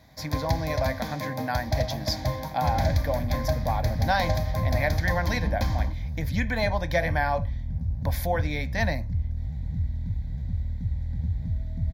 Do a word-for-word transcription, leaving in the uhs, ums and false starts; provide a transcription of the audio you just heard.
He was only at like one hundred nine pitches uh, going into the bottom of the ninth, and they had a three-run lead at that point. If you'd been able to get him out before the eighth inning,